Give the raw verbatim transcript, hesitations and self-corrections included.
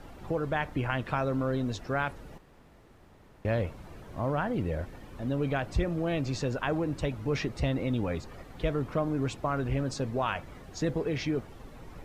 quarterback behind Kyler Murray in this draft. Okay, all righty there. And then we got Tim Wins. He says, I wouldn't take Bush at ten anyways. Kevin Crumley responded to him and said, why? Simple issue of